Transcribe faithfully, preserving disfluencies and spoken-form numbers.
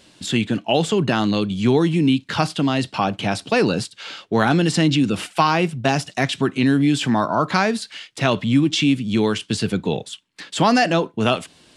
So you can also download your unique customized podcast playlist, where I'm going to send you the five best expert interviews from our archives to help you achieve your specific goals. So on that note, without